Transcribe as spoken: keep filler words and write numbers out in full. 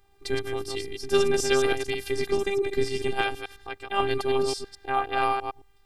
to influence you. It doesn't necessarily have to be a physical thing, because you can have like our mentors, our, our